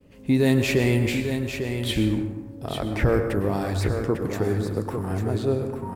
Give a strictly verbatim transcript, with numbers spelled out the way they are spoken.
He then changed, he then changed to uh, characterize the perpetrators of the crime as a